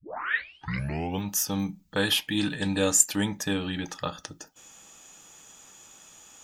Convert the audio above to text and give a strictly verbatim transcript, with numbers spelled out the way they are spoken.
Und zum Beispiel in der Stringtheorie betrachtet.